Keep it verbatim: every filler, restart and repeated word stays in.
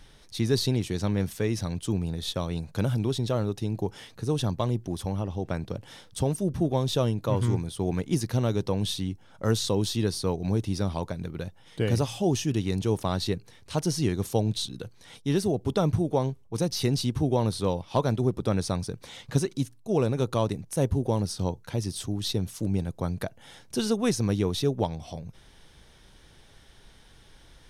其实在心理学上面非常著名的效应，可能很多行销人都听过，可是我想帮你补充它的后半段。重复曝光效应告诉我们说，我们一直看到一个东西而熟悉的时候，我们会提升好感，对不对？对。可是后续的研究发现，它这是有一个峰值的，也就是我不断曝光，我在前期曝光的时候，好感度会不断的上升，可是一过了那个高点，再曝光的时候，开始出现负面的观感。这就是为什么有些网红